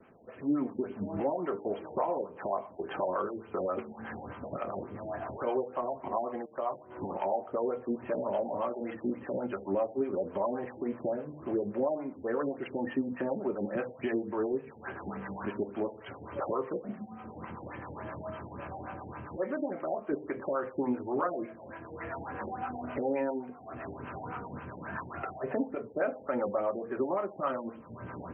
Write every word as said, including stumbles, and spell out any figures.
a few just wonderful solid top guitars, uh, uh, color top, mahogany top, all color C ten, all mahogany C ten, just lovely. We have varnished C ten. We have one very interesting C ten with an S J bridge. It just looks perfect. Everything about this guitar seems right, and I think the best thing about it is a lot of times